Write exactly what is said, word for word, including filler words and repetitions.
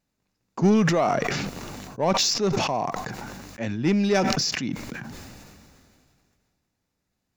Cool Drive, Rochester Park, and Lim Liak Street.